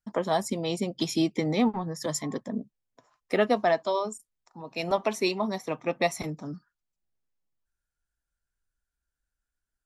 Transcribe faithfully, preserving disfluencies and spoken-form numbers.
personas sí me dicen que sí tenemos nuestro acento también. Creo que para todos, como que no percibimos nuestro propio acento, ¿no?